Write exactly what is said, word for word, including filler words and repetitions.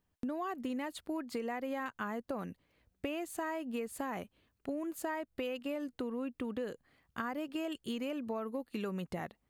ᱱᱚᱣᱟ ᱫᱤᱱᱟᱡᱽᱯᱩᱨ ᱡᱤᱞᱟ ᱨᱮᱭᱟᱜ ᱟᱭᱚᱛᱚᱱ ᱯᱮ ᱥᱟᱭ ᱜᱮᱥᱟᱭ ᱯᱩᱱ ᱥᱟᱭ ᱯᱮ ᱜᱮᱞ ᱛᱩᱨᱩᱭ ᱴᱩᱰᱟᱹᱜ ᱟᱨᱮ ᱜᱮᱞ ᱤᱨᱟᱹᱞ ᱵᱚᱨᱜᱚ ᱠᱤᱞᱳᱢᱤᱴᱟᱨ ᱾